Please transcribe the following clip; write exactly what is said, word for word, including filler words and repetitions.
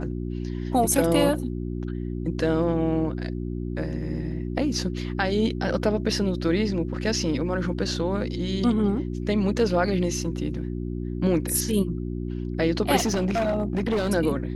Com Então, certeza. então é, é, é isso. Aí a- eu tava pensando no turismo, porque assim, eu moro em João Pessoa e Uhum. tem muitas vagas nesse sentido. Muitas. Sim. Aí eu tô É, precisando de, ah, de grana sim. agora.